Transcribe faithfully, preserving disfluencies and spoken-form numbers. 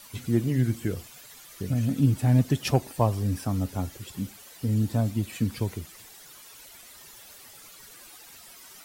ilişkilerini yürütüyor. Yani internette çok fazla insanla tartıştım. Benim internet geçmişim çok eski.